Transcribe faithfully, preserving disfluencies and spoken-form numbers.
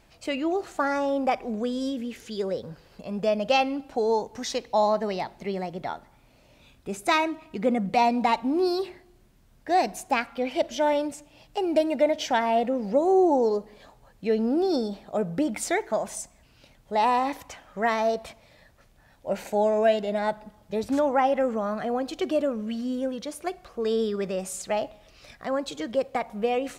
So you will find that wavy feeling. And then again, pull, push it all the way up, three-legged dog. This time, you're gonna bend that knee. Good, stack your hip joints. And then you're gonna try to roll your knee or big circles. Left, right, or forward and up. There's no right or wrong. I want you to get a really, just like play with this, right? I want you to get that very